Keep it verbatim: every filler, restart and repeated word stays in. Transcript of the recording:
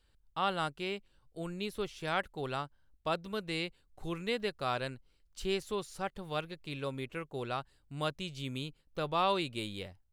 हालां-के उन्नी सौ छेआट कोला पद्‌म दे खुरने दे कारण छे सौ सट्ठ वर्ग किल्लोमीटर कोला मती जिमीं तबाह् होई गेई ऐ।